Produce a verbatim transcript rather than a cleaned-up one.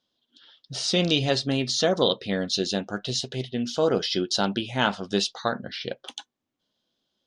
Cindy has made several appearances and participated in photo shoots on behalf of this partnership.